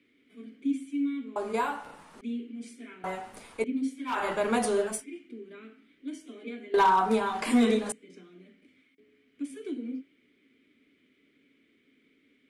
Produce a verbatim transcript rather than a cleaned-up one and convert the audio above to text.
fortissima voglia di mostrare e dimostrare per mezzo della scrittura la storia della mia cagnolina speciale. Passato comunque